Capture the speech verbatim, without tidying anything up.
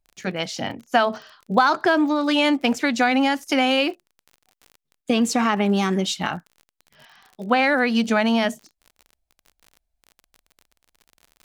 tradition. So welcome, Lillian. Thanks for joining us today. Thanks for having me on the show. Where are you joining us